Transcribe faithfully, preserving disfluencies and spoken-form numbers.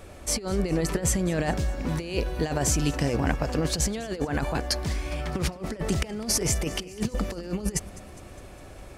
de Nuestra Señora de la Basílica de Guanajuato, Nuestra Señora de Guanajuato. Por favor, platícanos este, qué es lo que podemos decir